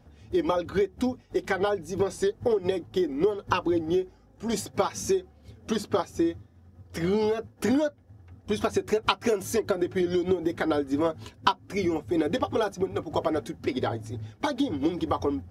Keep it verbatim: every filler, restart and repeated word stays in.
Et malgré tout, et canal divancé, on est que non abrégné, plus passé, plus passé trente, trente, plus passé trente à trente-cinq ans depuis le nom des canal divan a triomphé dans le département de la Tibonite, pourquoi pas dans tout le pays d'Haïti. Pas de monde qui va